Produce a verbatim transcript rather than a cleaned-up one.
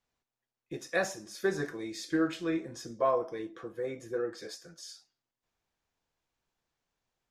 Its essence physically, spiritually, and symbolically pervades their existence.